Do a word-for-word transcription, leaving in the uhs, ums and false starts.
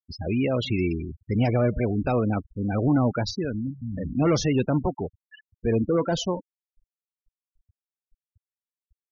sabía o si tenía que haber preguntado en, en alguna ocasión, ¿no? No lo sé yo tampoco, pero en todo caso